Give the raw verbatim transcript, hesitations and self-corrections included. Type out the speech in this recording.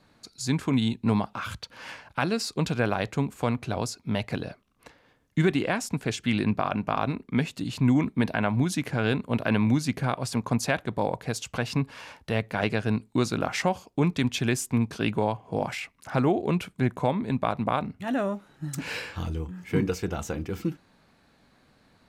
Sinfonie Nummer acht. Alles unter der Leitung von Klaus Mäkelä. Über die ersten Festspiele in Baden-Baden möchte ich nun mit einer Musikerin und einem Musiker aus dem Konzertgebauorchester sprechen, der Geigerin Ursula Schoch und dem Cellisten Gregor Horsch. Hallo und willkommen in Baden-Baden. Hallo. Hallo, schön, dass wir da sein dürfen.